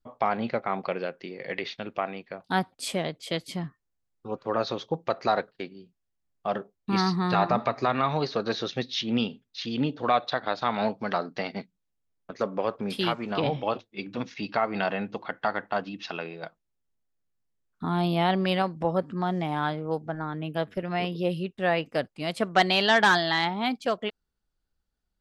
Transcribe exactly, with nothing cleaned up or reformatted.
पानी का काम कर जाती है, एडिशनल पानी का। अच्छा अच्छा अच्छा। वो थोड़ा सा उसको पतला रखेगी। और इस हाँ ज्यादा हाँ। पतला ना हो, इस वजह से उसमें चीनी चीनी थोड़ा अच्छा खासा अमाउंट में डालते हैं। मतलब बहुत मीठा भी ना ठीक है। हो, बहुत एकदम फीका भी ना रहे, नहीं तो खट्टा खट्टा अजीब सा लगेगा। हाँ यार, मेरा बहुत मन है आज वो बनाने का, फिर मैं यही ट्राई करती हूँ। अच्छा, वनीला डालना है चॉकलेट?